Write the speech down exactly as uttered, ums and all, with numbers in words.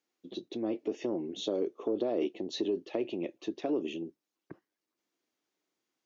to make the film, so Corday considered taking it to television.